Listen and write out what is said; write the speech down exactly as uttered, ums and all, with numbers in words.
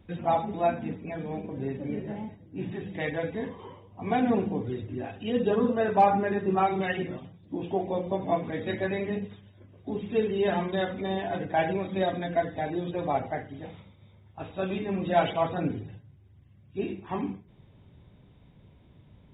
आपके पास जितने लोगों को भेज दिए थे इस कैडर के, मैंने उनको भेज दिया। ये जरूर मेरे बात मेरे दिमाग में आई, उसको हम कैसे करेंगे, उसके लिए हमने अपने अधिकारियों से, अपने कर्मचारियों से वार्ता किया और सभी ने मुझे आश्वासन दिया कि हम